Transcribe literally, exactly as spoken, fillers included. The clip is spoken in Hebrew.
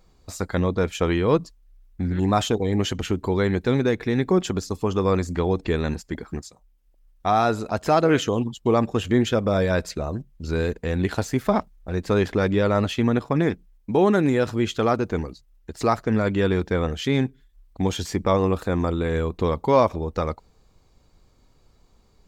הסכנות האפשריות, ממה שראינו שפשוט קורה עם יותר מדי קליניקות, שבסופו של דבר נסגרות כי אין להם מספיק הכנסה. אז הצעד הראשון, שכולם חושבים שהבעיה אצלם, זה אין לי חשיפה, אני צריך להגיע לאנשים הנכונים. בואו נניח והשתלטתם על זה. הצלחתם להגיע ליותר אנשים, כמו שסיפרנו לכם על אותו לקוח ואותה לקוח.